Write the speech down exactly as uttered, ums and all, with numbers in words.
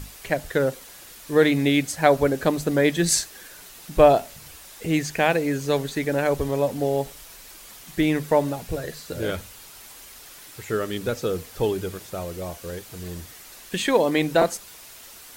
Kepka really needs help when it comes to majors, but his caddy is obviously going to help him a lot more being from that place. So. Yeah, for sure. I mean, that's a totally different style of golf, right? I mean, for sure. I mean, that's